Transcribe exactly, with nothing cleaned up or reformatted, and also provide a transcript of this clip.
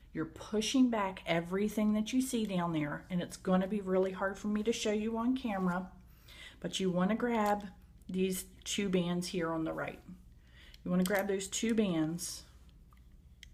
You're pushing back everything that you see down there, and it's going to be really hard for me to show you on camera, but you want to grab these two bands here on the right. You want to grab those two bands